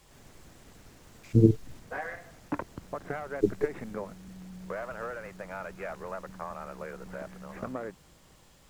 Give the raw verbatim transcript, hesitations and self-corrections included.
What's how's that petition going? We haven't heard anything on it yet. We'll have a count on it later this afternoon. Somebody